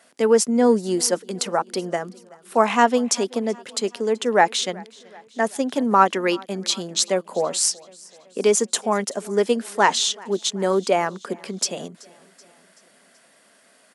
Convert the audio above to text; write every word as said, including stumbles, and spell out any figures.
There was no use of interrupting them, for having taken a particular direction, nothing can moderate and change their course. It is a torrent of living flesh which no dam could contain.